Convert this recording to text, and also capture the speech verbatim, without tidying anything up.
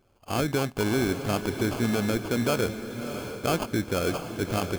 I don't believe competition will make them better. That's because the competition